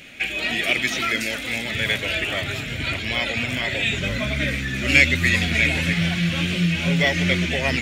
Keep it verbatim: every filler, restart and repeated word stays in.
di arbitre soufflé moo moo ma tere dox ci kaw ndax maa ko mën maa ko bu nekk fii nii nekk fii bu baax ku ko xam